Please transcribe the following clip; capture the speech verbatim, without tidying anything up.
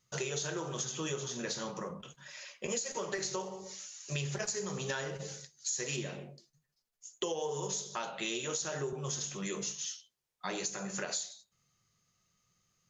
aquellos alumnos estudiosos ingresaron pronto. En ese contexto, mi frase nominal sería todos aquellos alumnos estudiosos. Ahí está mi frase.